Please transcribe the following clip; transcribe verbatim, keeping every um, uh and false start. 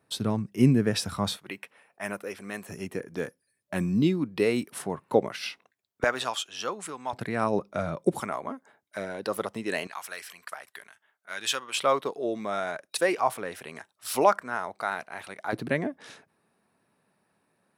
Amsterdam in de Westergasfabriek. En dat evenement heette de A New Day for Commerce. We hebben zelfs zoveel materiaal uh, opgenomen uh, dat we dat niet in één aflevering kwijt kunnen. Uh, dus we hebben besloten om uh, twee afleveringen vlak na elkaar eigenlijk uit te brengen.